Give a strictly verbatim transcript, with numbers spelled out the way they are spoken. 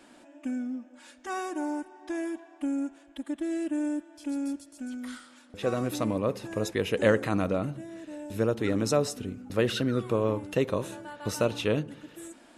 Wsiadamy w samolot, po raz pierwszy Air Canada, wylatujemy z Austrii. dwadzieścia minut po take-off, po starcie,